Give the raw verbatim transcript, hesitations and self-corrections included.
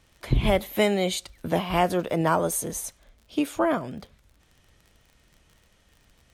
had finished the hazard analysis, he frowned.